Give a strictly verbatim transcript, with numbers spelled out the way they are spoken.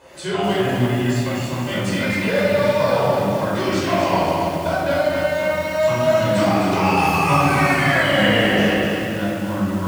Two wins.